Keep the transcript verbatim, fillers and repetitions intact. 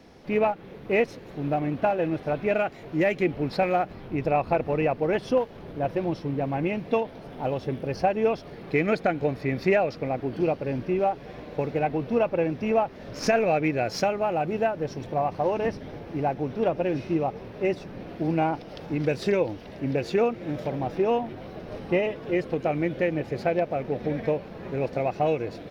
Es fundamental en nuestra tierra y hay que impulsarla y trabajar por ella. Por eso le hacemos un llamamiento a los empresarios que no están concienciados con la cultura preventiva, porque la cultura preventiva salva vidas, salva la vida de sus trabajadores, y la cultura preventiva es una inversión, inversión en formación que es totalmente necesaria para el conjunto de los trabajadores.